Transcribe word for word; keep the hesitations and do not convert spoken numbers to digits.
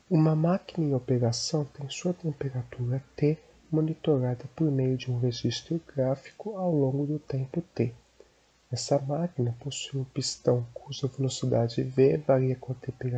Uma máquina em operação tem sua temperatura T monitorada por meio de um registro gráfico ao longo do tempo T. Essa máquina possui um pistão cuja velocidade V varia com a temperatura